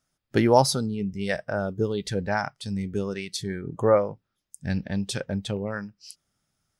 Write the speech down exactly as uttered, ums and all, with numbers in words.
but you also need the uh, ability to adapt and the ability to grow and, and, to, and to learn.